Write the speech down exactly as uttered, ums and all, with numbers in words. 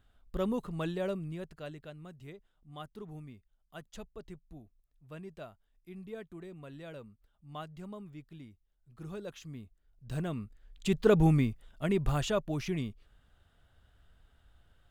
प्रमुख मल्याळम नियतकालिकांमध्ये मातृभूमी, Achchappathippu, Vanita, India today Malayalam, Madhyamam weekly, गृहलक्ष्मी, धनम, चित्रभूमी आणि भाषापोषिणी.